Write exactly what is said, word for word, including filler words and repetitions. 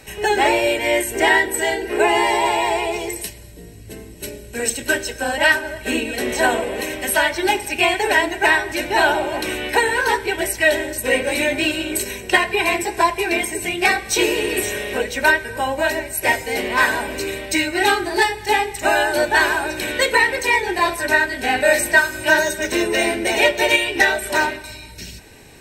The latest dance and craze. First you put your foot out, heel and toe. Then slide your legs together and around you go. Curl up your whiskers, wiggle your knees. Clap your hands and flap your ears and sing out cheese. Put your right foot forward, step it out. Do it on the left and twirl about. Then grab your tail and bounce around and never stop. Cause we're doing the hippity mouse hop.